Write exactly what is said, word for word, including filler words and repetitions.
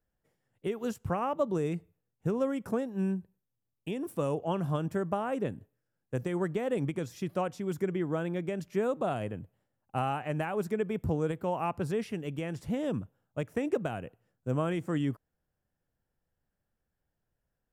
It was probably Hillary Clinton info on Hunter Biden that they were getting because she thought she was going to be running against Joe Biden. Uh, and that was going to be political opposition against him. Like, think about it. The money for Ukraine.